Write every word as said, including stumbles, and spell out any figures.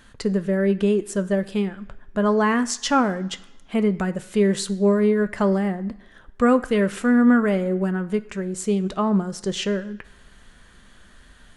to the very gates of their camp. But a last charge, headed by the fierce warrior Khaled, broke their firm array when a victory seemed almost assured.